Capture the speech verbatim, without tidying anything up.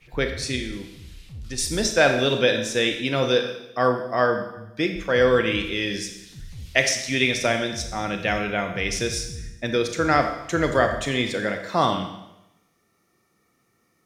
quick to dismiss that a little bit and say, you know, that our our big priority is executing assignments on a down-to-down basis, and those turn out, turnover opportunities are going to come.